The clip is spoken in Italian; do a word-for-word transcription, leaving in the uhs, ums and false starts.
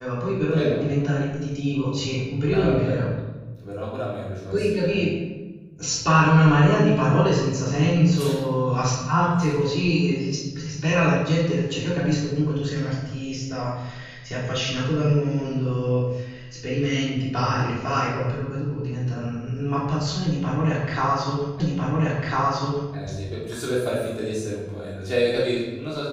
ma poi però Vero? diventa ripetitivo, sì, un periodo No, è intero. vero. È vero, pure a me piaceva Poi assai. capì, spara una marea di parole senza senso, astratte così, si, si spera la gente, cioè io capisco comunque tu sei un artista, sei affascinato dal mondo, sperimenti, parli, fai, però poi dopo diventa un mappazzone di parole a caso, di parole a caso. Eh sì, per- giusto per fare finta di essere un poeta. Cioè, capito? Non so